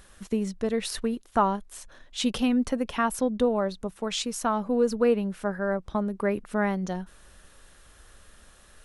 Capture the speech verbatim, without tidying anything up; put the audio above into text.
With these bittersweet thoughts, she came to the castle doors before she saw who was waiting for her upon the great veranda.